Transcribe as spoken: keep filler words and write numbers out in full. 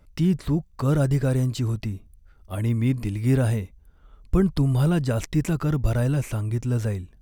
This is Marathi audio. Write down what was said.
ती चूक कर अधिकाऱ्यांची होती आणि मी दिलगीर आहे, पण तुम्हाला जास्तीचा कर भरायला सांगितलं जाईल.